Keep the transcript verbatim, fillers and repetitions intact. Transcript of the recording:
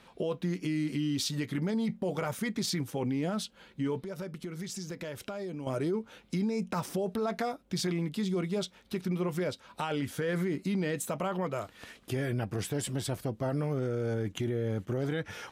ότι η, η συγκεκριμένη υπογραφή της συμφωνίας, η οποία θα επικυρωθεί στις δεκαεφτά Ιανουαρίου, είναι η ταφόπλακα της ελληνικής γεωργίας και κτηνοτροφίας. Αληθεύει, είναι έτσι τα πράγματα? Και να προσθέσουμε σε αυτό πάνω, ε, κύριε Πρόεδρε,